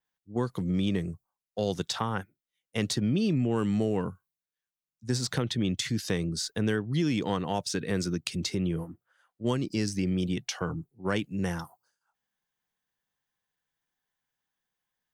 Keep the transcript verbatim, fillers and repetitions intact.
work of meaning all the time. And to me, more and more, this has come to mean two things, and they're really on opposite ends of the continuum. One is the immediate term, right now.